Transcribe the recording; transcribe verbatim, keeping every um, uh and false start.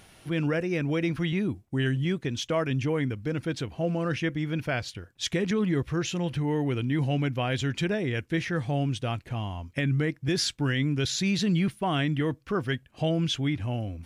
Been ready and waiting for you, where you can start enjoying the benefits of homeownership even faster. Schedule your personal tour with a new home advisor today at Fisher Homes dot com and make this spring the season you find your perfect home sweet home.